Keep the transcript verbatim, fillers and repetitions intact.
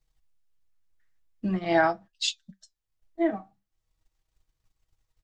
Naja, ja.